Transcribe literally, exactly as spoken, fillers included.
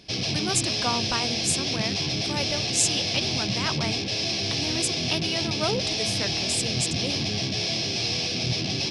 We must have gone by them somewhere, for I don't see anyone that way, and there isn't any other road to the circus, seems to me.